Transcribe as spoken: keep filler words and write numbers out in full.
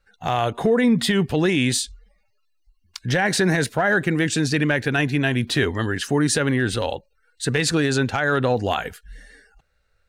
Uh, according to police, Jackson has prior convictions dating back to nineteen ninety-two. Remember, he's forty-seven years old. So basically his entire adult life.